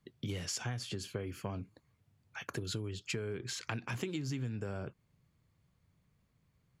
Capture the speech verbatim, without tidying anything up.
Yeah, science was just very fun. Like there was always jokes, and I think it was even the